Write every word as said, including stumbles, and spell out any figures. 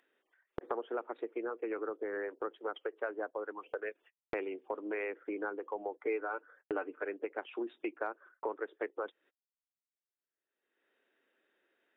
Estamos en la fase final, que yo creo que en próximas fechas ya podremos tener el informe final de cómo queda la diferente casuística con respecto a